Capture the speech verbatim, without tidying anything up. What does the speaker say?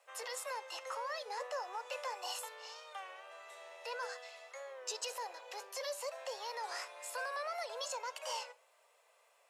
吊るすなんて怖いなと思ってたんです。でもジュジュさんのぶっ吊るすっていうのはそのままの意味じゃなくて、